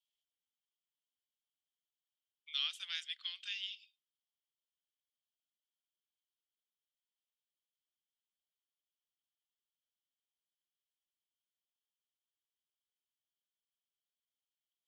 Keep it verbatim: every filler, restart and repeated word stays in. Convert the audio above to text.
Nossa, mas me conta aí.